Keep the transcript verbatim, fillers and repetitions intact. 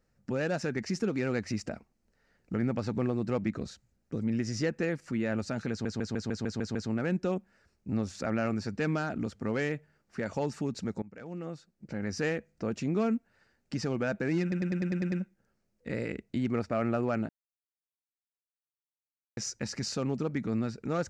Poder hacer que exista lo que quiero que exista. Lo mismo pasó con los nootrópicos. dos mil diecisiete fui a Los Ángeles a un evento, nos hablaron de ese tema, los probé, fui a Whole Foods, me compré unos, regresé, todo chingón, quise volver a pedir eh, y me los pagaron en la aduana. Es, es que son nootrópicos, no es, no, es,